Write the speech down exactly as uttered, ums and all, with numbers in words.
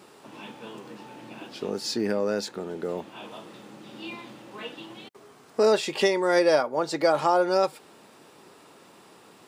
So let's see how that's going to go. Well, she came right out. Once it got hot enough,